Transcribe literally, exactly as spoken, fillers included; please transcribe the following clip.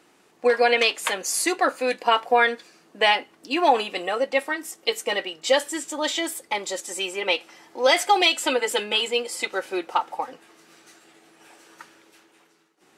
We're going to make some superfood popcorn that you won't even know the difference. It's going to be just as delicious and just as easy to make. Let's go make some of this amazing superfood popcorn.